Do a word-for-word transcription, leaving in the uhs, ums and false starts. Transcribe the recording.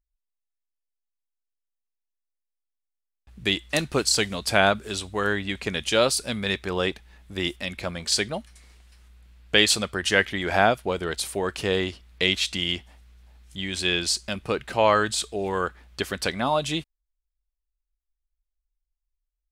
The Input Signal tab is where you can adjust and manipulate the incoming signal based on the projector you have, whether it's four K, H D, uses input cards or different technology.